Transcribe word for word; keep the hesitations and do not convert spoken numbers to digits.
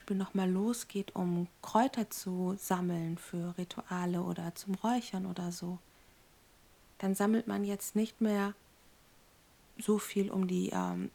nochmal losgeht, um Kräuter zu sammeln für Rituale oder zum Räuchern oder so, dann sammelt man jetzt nicht mehr so viel, um die ähm,